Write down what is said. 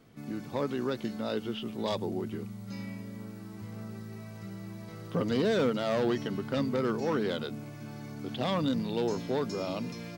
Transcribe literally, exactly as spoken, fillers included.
You'd hardly recognize this as lava, would you? From the air now, we can become better oriented. The town in the lower foreground